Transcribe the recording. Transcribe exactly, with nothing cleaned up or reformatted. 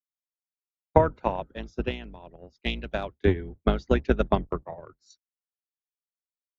Hardtop and sedan models gained about due mostly to the bumper guards.